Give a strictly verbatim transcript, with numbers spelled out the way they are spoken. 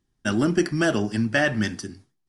Olympic medal in badminton.